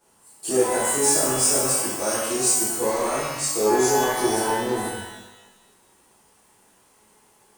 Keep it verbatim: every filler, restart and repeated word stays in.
Και καθίσαμε σ' ένα σπιτάκι στη χώρα, στο ρίζωμα του δρομού.